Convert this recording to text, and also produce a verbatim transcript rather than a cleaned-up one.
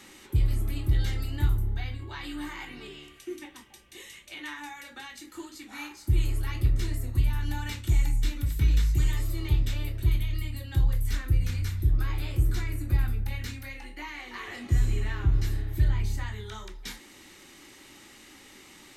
If it's deep, then let me know, baby, why you hiding it? And I heard about your coochie, bitch. Pigs like your pussy, we all know that cat is giving fish. When I send that egg play, that nigga know what time it is. My ex crazy about me, better be ready to die. I done done it all, feel like shot it low.